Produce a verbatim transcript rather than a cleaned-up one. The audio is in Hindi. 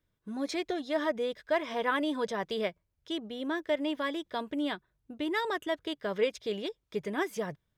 मुझे तो यह देखकर हैरानी हो जाती है कि बीमा करने वाली कंपनियां बिना मतलब के कवरेज के लिए कितना ज़्यादा